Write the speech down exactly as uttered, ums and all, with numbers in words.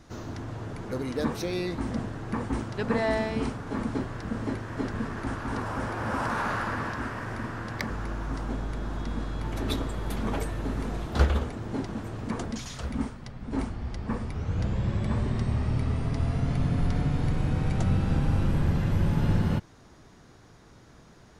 Dobrý den přeji. Dobrý.